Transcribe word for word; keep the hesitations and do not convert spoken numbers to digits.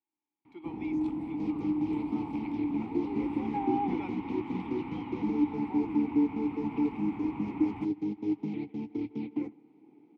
To the least